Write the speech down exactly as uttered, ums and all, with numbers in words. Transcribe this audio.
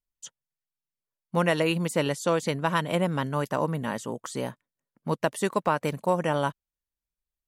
Monelle ihmiselle soisin vähän enemmän noita ominaisuuksia, mutta psykopaatin kohdalla